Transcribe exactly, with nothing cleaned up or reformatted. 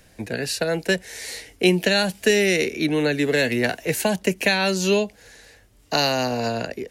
interessante. Entrate in una libreria e fate caso a,